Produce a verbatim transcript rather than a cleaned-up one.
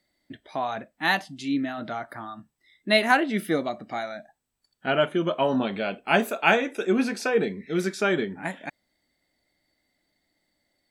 pod at gmail dot com. Nate, how did you feel about the pilot? How did I feel about? Oh my god, I th- I th- it was exciting. It was exciting. I, I